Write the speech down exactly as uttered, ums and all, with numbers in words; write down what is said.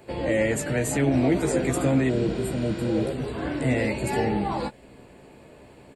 É, esclareceu muito essa questão de, de, de é, questão